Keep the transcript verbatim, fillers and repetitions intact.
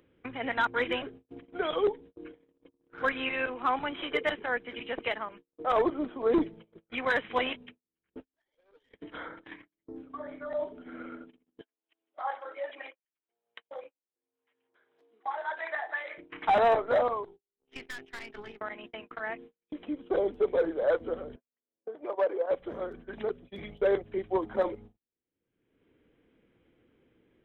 And they're not breathing? No. Were you home when she did this, or did you just get home? I was asleep. You were asleep? Sorry, girl. God forgive me. Why did I do that, babe? I don't know. She's not trying to leave or anything, correct? She keeps saying somebody's after her. There's nobody after her. There's nothing. She keeps saying people are coming.